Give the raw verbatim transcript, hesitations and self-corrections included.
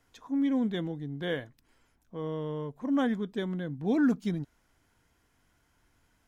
흥미로운 대목인데 어, 코로나십구 때문에 뭘 느끼느냐.